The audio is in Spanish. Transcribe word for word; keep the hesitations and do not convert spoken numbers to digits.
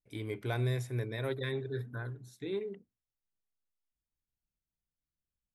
Y mi plan es en enero ya ingresar. Sí,